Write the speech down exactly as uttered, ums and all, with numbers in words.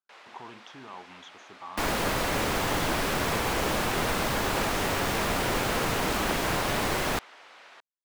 recording two albums with the band.